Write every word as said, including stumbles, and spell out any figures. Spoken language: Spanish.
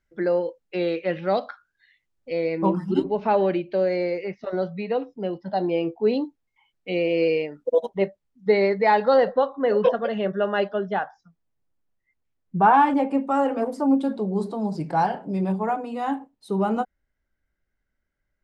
ejemplo, eh, el rock. Eh, mi Ok. grupo favorito de- son los Beatles, me gusta también Queen. Eh, de, de, de algo de pop me gusta, por ejemplo, Michael Jackson. Vaya, qué padre, me gusta mucho tu gusto musical. Mi mejor amiga, su banda